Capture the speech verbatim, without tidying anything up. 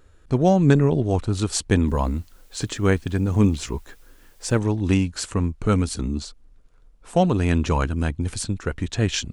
The warm mineral waters of Spinbronn, situated in the Hunsrück, several leagues from Pirmasens, formerly enjoyed a magnificent reputation.